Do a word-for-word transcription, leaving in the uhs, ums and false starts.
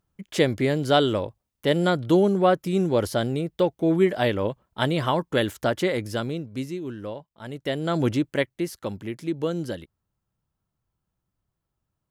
Champion जाल्लों, तेन्ना दोन वा तीन वर्सांनी तो कोविड आयलो आनी हांव ट्वॅल्फथाचे एग्जामींत बिझी उरलों आनी तेन्ना म्हजी प्रॅक्टिस कंप्लिटली बंद जाली.